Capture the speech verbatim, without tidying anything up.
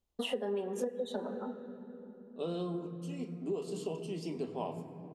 取的名字是什么呢？嗯，最如果是说最近的话，